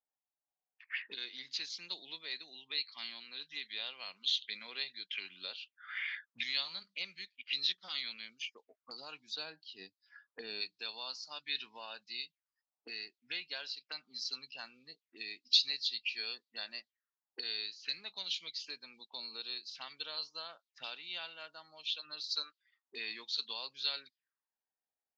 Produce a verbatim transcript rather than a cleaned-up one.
Eee, ilçesinde Ulubey'de Ulubey Kanyonları diye bir yer varmış. Beni oraya götürdüler. Dünyanın en büyük ikinci kanyonuymuş ve o kadar güzel ki. Eee, devasa bir vadi, eee, ve gerçekten insanı kendini, eee, içine çekiyor. Yani, eee, seninle konuşmak istedim bu konuları. Sen biraz daha tarihi yerlerden mi hoşlanırsın, eee, yoksa doğal güzellik